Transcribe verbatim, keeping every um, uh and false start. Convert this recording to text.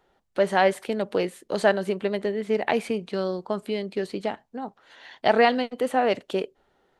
pues sabes que no puedes, o sea, no simplemente es decir, ay, sí, yo confío en Dios y ya, no, es realmente saber que